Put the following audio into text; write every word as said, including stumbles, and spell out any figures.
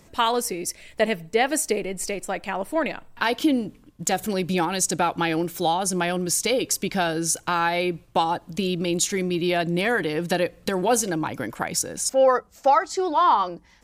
policies that have devastated states like California. I can definitely be honest about my own flaws and my own mistakes because I bought the mainstream media narrative that it, there wasn't a migrant crisis. For far too long,